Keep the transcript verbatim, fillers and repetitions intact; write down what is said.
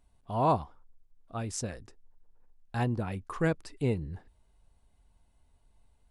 "Ah," I said, and I crept in.